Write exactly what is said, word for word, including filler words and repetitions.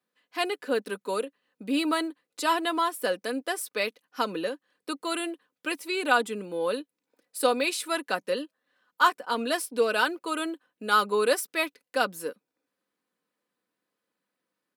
ہٮ۪نہٕ خٲطرٕ کوٚر بھیمن چاہمانا سلطنتس پٮ۪ٹھ حملہٕ تہٕ کوٚرُن پرتھوی راجُن مول سومیشور قتل، اتھ عملس دوران کوٚرُن ناگورس پٮ۪ٹھ قبضہٕ۔